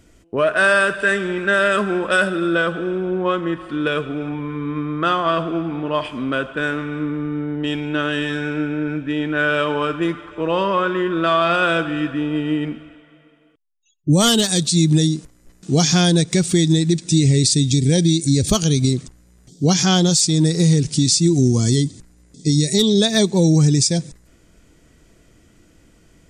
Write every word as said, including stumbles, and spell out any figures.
وآتيناه أهله ومثلهم معهم رحمة من عندنا وذكرى للعابدين وانا أجيبني وحانا كفيدني لبتي هيسي جردي إيا فقرقي وحانا سيني إهل كيسي أوايي إيا إن لأك أو وهلسة